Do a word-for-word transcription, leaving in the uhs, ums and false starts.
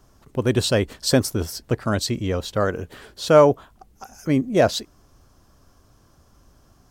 Well, they just say since this, the current C E O started. So, I mean, yes,